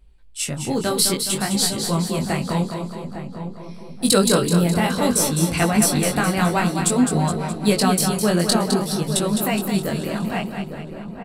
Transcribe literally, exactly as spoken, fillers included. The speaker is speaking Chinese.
全部都是川时光电代工。一九九零年代后期，台湾企业大量外移中国，叶兆基为了照顾田中在地的两百